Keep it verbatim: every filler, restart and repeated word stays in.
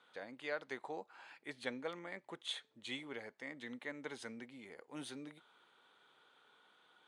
चाहें कि यार देखो, इस जंगल में कुछ जीव रहते हैं जिनके अंदर जिंदगी है, उन जिंदगी